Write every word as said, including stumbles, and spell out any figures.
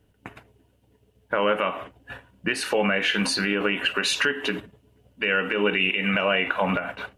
However, this formation severely restricted their ability in melee combat.